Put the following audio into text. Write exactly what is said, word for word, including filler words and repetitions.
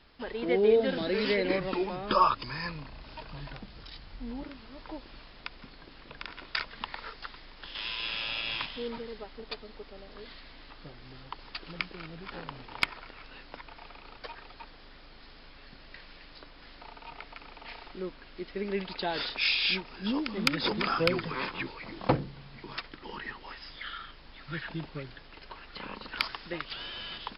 ಮರಿದೆ danger ಮರಿದೆ ನೋಡ್ರಪ್ಪ dog man ಮೂರು ನಾಲ್ಕು ಏನ್ ಬೇರೆ ಬಾಕಲು ತಗೊಂಡು ಕೂತಾನೆ ಅಲ್ಲಿ ಮತ್ತೆ ಮರಿತಾನೆ Look, it's getting ready to charge. You, you, you, you, you, you, you, you have to lower your voice. Yeah, you just keep quiet. It's going to charge now. There.